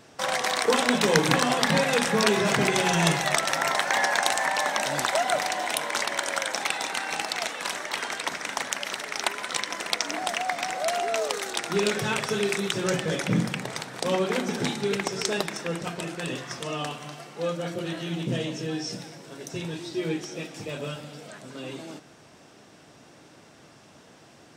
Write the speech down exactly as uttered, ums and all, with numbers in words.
Wonderful. Come on, put those trolleys up in the air. You look absolutely terrific. Well, we're going to keep you in suspense for a couple of minutes while our world record adjudicators and the team of stewards get together and they